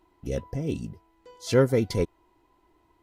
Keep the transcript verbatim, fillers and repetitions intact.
Get paid. Survey take